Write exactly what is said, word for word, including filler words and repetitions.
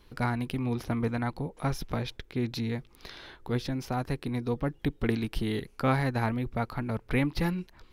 कहानी की मूल संवेदना को अस्पष्ट कीजिए। क्वेश्चन सात है, किन्हीं दो पर टिप्पणी लिखिए। क है धार्मिक पाखंड और प्रेमचंद,